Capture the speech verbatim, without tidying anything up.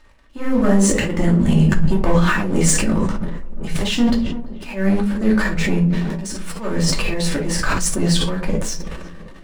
Here was evidently a people highly skilled, efficient, caring for their country as a florist cares for his costliest orchids.